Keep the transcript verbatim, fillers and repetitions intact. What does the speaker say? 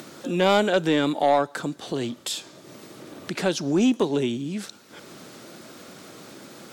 None of them are complete because we believe